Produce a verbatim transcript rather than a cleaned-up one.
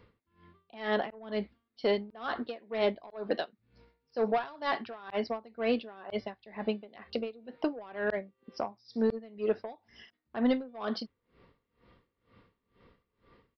and I wanted to not get red all over them. So while that dries, while the gray dries, after having been activated with the water and it's all smooth and beautiful, I'm going to move on to